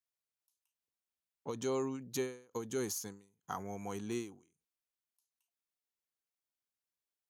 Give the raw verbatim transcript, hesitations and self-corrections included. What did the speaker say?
Ọjọ́rú jẹ́ ọjọ́ ìsinmi àwọn ọmọ ilé ìwé.